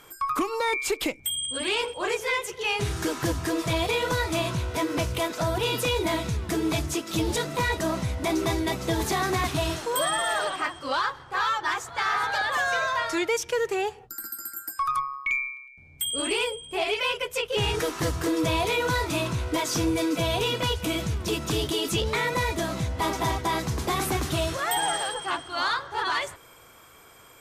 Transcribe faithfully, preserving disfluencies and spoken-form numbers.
굽네 치킨. 우린 오리지널 치킨. 굽굽 굽네를 원해. 담백한 오리지널 굽네 치킨 좋다고 난난나 또 전화해. 우! 갖고 와. 더 맛있다. 둘 다 시켜도 돼. 우린 데리베이크 치킨. 굽굽 굽네를 원해. 맛있는 데리베이크 뒤튀기지 않아도 빠바바 바삭해. 갖고 와. 더 맛있다.